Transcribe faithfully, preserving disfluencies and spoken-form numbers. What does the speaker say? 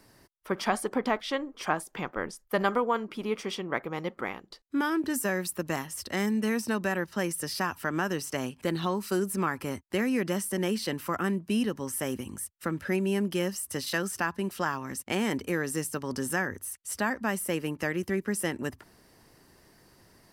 For trusted protection, trust Pampers, the number one pediatrician recommended brand. Mom deserves the best, and there's no better place to shop for Mother's Day than Whole Foods Market. They're your destination for unbeatable savings, from premium gifts to show-stopping flowers and irresistible desserts. Start by saving thirty-three percent with